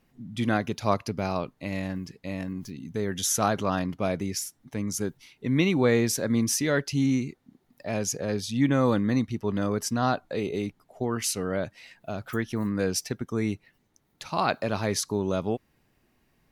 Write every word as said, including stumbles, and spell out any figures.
do not get talked about, and and they are just sidelined by these things that in many ways, I mean, C R T, as as you know and many people know, it's not a, a course or a, a curriculum that is typically taught at a high school level.